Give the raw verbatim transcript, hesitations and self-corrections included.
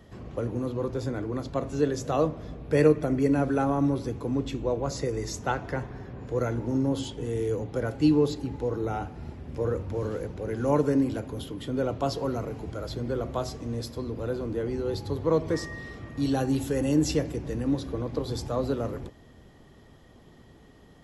o algunos brotes en algunas partes del estado, pero también hablábamos de cómo Chihuahua se destaca por algunos eh, operativos y por, la, por, por, por el orden y la construcción de la paz o la recuperación de la paz en estos lugares donde ha habido estos brotes y la diferencia que tenemos con otros estados de la República.